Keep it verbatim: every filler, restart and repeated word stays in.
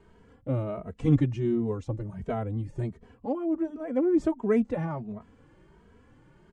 uh, a kinkajou or something like that, and you think, oh, I would really like that. Would be so great to have one.